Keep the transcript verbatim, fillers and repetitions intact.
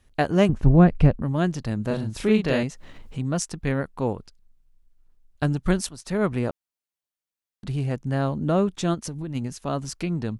At length the White Cat reminded him that in three days he must appear at court, and the Prince was terribly upset that he had now no chance of winning his father's kingdom